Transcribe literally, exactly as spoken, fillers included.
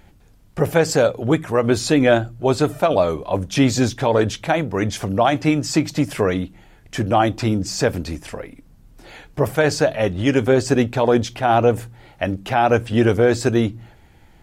Professor Wickramasinghe was a Fellow of Jesus College, Cambridge from nineteen sixty-three to nineteen seventy-three. Professor at University College Cardiff and Cardiff University,